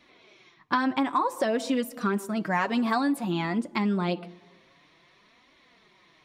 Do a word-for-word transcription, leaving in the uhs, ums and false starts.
Um, and also, she was constantly grabbing Helen's hand and, like,